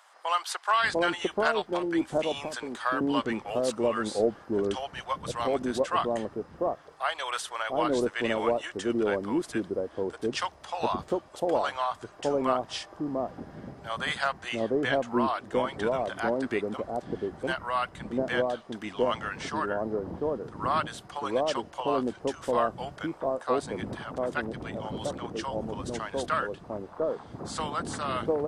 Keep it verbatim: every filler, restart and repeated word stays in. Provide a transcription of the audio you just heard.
Well, I'm surprised well, none of you pedal-pumping fiends and carb-loving old schoolers have told me what was wrong with this truck. I noticed when I watched the video on YouTube that I posted that the choke pull-off was pulling off too much. Now they have the bent rod going to them to activate them, and that rod can be bent to be longer and shorter. The rod is pulling the choke pull-off too far open, causing it to have effectively almost no choke while it's trying to start. So let's uh,